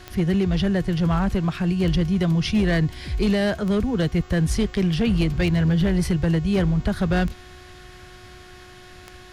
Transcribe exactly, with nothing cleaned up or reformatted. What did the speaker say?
في ظل مجلة الجماعات المحلية الجديدة، مشيرا إلى ضرورة التنسيق الجيد بين المجالس البلدية المنتخبة